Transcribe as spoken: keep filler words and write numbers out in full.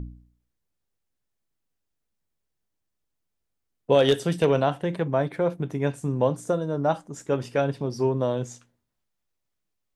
Boah, jetzt wo ich darüber nachdenke, Minecraft mit den ganzen Monstern in der Nacht ist, glaube ich, gar nicht mal so nice.